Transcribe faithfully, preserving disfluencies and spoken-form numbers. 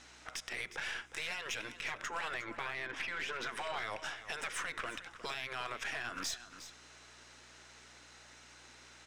tape, the engine kept running by infusions of oil and the frequent laying on of hands.